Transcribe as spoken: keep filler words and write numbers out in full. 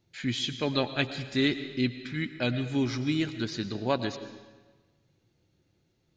fut cependant acquitté et put à nouveau jouir de ses droits de citoyen.